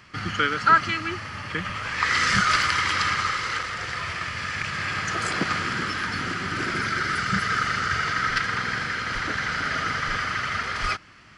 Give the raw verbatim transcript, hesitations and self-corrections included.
Ok, oui. Ok.